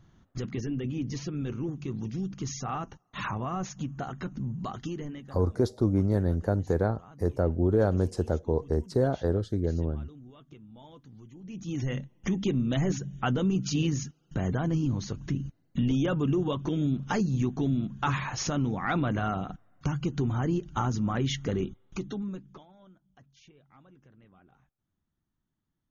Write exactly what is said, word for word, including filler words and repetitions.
जबकि जिंदगी जिस्म में रूह के वजूद के साथ हवास की ताकत बाकी रहने का। Aurkeztu ginen enkantera eta gure ametsetako etxea erosi genuen. हुआ कि मौत वजूदी चीज है क्योंकि महज आदमी चीज पैदा नहीं हो सकती। लियब्लुवकुम अय्युकुम अहसनु अमला, ताकि तुम्हारी आजमाइश करे कि तुम में कौन अच्छे अमल करने वाला है।